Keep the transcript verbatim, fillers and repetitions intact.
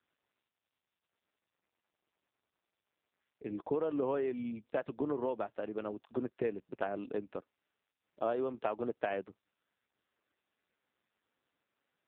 الكرة اللي هو بتاعت الجون الرابع تقريبا او الجون الثالث بتاع الانتر. ايوه بتاع جون التعادل.